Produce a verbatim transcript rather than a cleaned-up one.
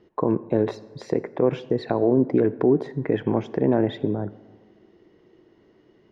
com els sectors de Sagunt i el Puig que es mostren a les imatges.